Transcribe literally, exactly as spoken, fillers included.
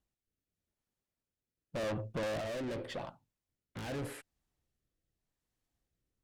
طب اقول لك شع- عارف